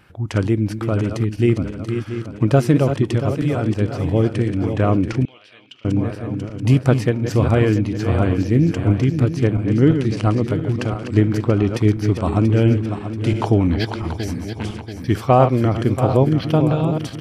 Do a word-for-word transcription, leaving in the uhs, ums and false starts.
guter Lebensqualität leben. Und das sind auch die Therapieansätze heute in modernen Tumorzentren, die Patienten zu heilen, die zu heilen sind, und die Patienten möglichst lange bei guter Lebensqualität zu behandeln, die chronisch krank sind. Sie fragen nach dem Versorgungsstandard.